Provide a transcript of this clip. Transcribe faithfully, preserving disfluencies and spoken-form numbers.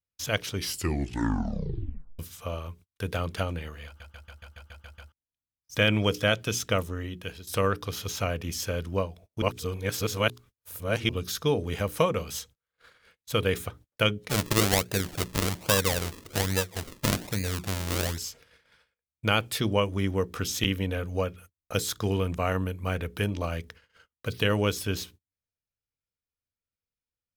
It's actually still there of uh, the downtown area. Then with that discovery, the Historical Society said, well, we have public school. We have photos. So they f- dug and walked into the photo on what was not to what we were perceiving at what a school environment might have been like, but there was this